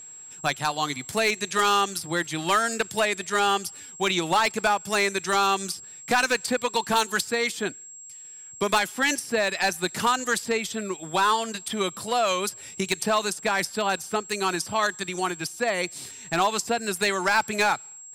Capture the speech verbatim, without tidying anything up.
Like, how long have you played the drums? Where'd you learn to play the drums? What do you like about playing the drums? Kind of a typical conversation. But my friend said as the conversation wound to a close, he could tell this guy still had something on his heart that he wanted to say. And all of a sudden, as they were wrapping up,